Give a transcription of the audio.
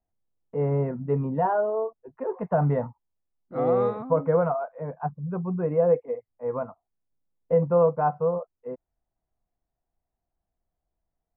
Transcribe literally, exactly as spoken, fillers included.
Eh, de mi lado, creo que también. Eh, Ah, porque bueno, eh, hasta cierto punto diría de que, eh, bueno, en todo caso,